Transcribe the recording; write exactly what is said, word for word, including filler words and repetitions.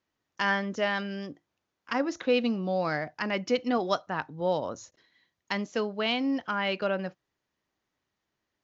And um, I was craving more and I didn't know what that was. And so when I got on the